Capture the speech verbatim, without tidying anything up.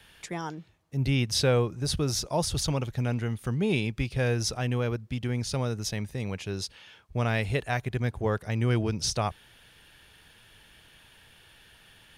Patreon. Indeed. So this was also somewhat of a conundrum for me because I knew I would be doing somewhat of the same thing, which is when I hit academic work, I knew I wouldn't stop.